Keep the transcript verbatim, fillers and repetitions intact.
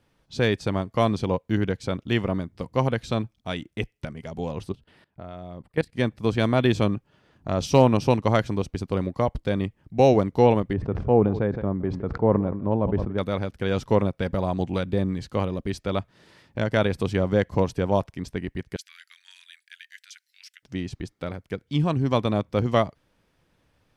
seitsemän, Cancelo yhdeksän, Livramento kahdeksan, ai että mikä puolustus. Ää, keskikenttä tosiaan Madison, ää, Son, Son kahdeksantoista pistettä oli mun kapteeni, Bowen kolme pistettä, Foden seitsemän pistettä, Cornet nolla pistettä, ja tällä hetkellä jos Cornet ei pelaa, mun tulee Dennis kahdella pisteellä, ja kärjessä tosiaan Weghorst ja Watkins teki pitkästä aikaa maalin, eli yhteensä kuusikymmentäviisi pistettä tällä hetkellä. Ihan hyvältä näyttää, hyvä